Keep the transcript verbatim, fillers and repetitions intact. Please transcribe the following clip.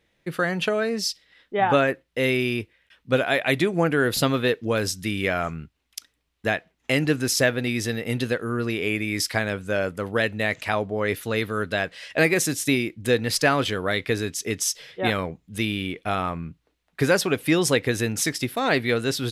franchise. Yeah. But a but I, I do wonder if some of it was the um that end of the seventies and into the early eighties, kind of the the redneck cowboy flavor that, and I guess it's the the nostalgia, right? Because it's it's yeah. you know the um because that's what it feels like. Because in sixty-five, you know, this was